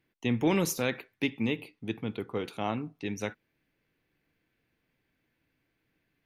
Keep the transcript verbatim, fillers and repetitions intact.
Den Bonustrack "Big Nick" widmete Coltrane dem Saxophonisten